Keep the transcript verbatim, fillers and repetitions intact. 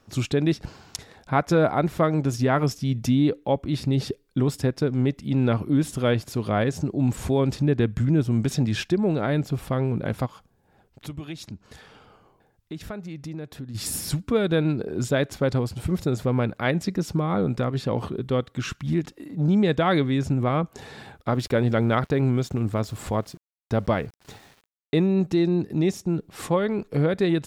zuständig, hatte Anfang des Jahres die Idee, ob ich nicht Lust hätte, mit ihnen nach Österreich zu reisen, um vor und hinter der Bühne so ein bisschen die Stimmung einzufangen und einfach zu berichten. Ich fand die Idee natürlich super, denn seit zweitausendfünfzehn, das war mein einziges Mal und da habe ich auch dort gespielt, nie mehr da gewesen war, habe ich gar nicht lange nachdenken müssen und war sofort dabei. In den nächsten Folgen hört ihr jetzt